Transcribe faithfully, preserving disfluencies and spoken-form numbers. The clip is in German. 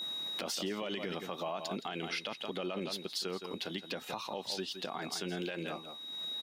Das jeweilige Referat in einem Stadt- oder Landesbezirk unterliegt der Fachaufsicht der einzelnen Länder.